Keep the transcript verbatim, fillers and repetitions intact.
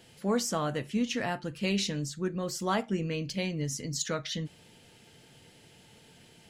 foresaw that future applications would most likely maintain this instruction.